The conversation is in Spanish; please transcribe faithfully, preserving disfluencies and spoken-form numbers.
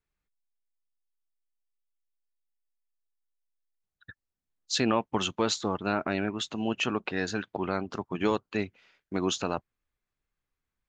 Sí, no, por supuesto, ¿verdad? A mí me gusta mucho lo que es el culantro coyote, me gusta la